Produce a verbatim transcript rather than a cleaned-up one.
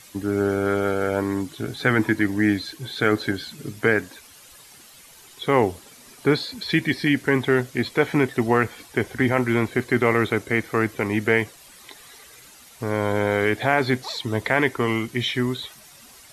uh, and seventy degrees Celsius bed. So this C T C printer is definitely worth the three hundred fifty dollars I paid for it on eBay. Uh, it has its mechanical issues.